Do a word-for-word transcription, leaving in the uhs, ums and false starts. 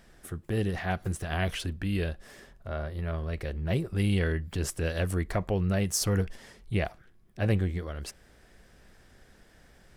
forbid it happens to actually be a, uh, you know, like a nightly or just a every couple nights sort of. Yeah, I think we get what I'm saying.